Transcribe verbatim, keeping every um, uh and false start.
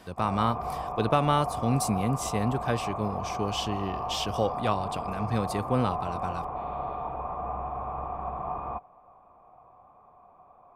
我的爸妈，我的爸妈从几年前就开始跟我说是时候要找男朋友结婚了，巴拉巴拉。